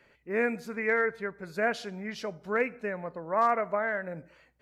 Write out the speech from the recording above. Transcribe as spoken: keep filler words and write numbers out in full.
ends of the earth your possession. You shall break them with a rod of iron, and